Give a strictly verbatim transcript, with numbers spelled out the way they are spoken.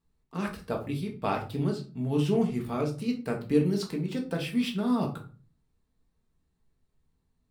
اتھ تفریحی پارکہ منٛز موزون حفاظتی تدبیرن ہنٛز کمی چھےٚ تشویشناک۔